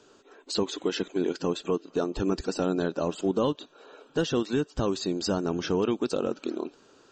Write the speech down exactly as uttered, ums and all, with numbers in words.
სოქს უკვე შექმნილი აქვს თავის პროდუქტი, ანუ თემატიკას არანაირად არ ზღუდავთ და შეუძლიათ თავისი მზა ნამუშევარი უკვე წარადგინონ.